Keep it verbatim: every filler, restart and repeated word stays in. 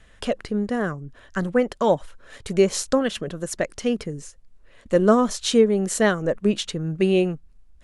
kept him down and went off, to the astonishment of the spectators, the last cheering sound that reached him being